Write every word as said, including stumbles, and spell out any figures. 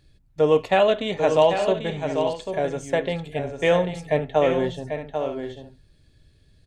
The locality has the locality also been has used also as a setting in films and television. And television.